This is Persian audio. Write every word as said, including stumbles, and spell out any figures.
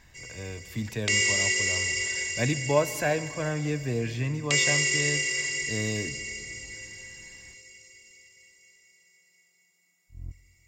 فیلتر میکنم خودم، ولی باز سعی میکنم یه ورژنی باشم که